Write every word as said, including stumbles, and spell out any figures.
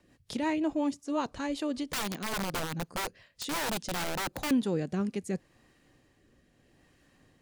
嫌いの本質は対象自体にあるのではなく、主要に散らばる根性や団結や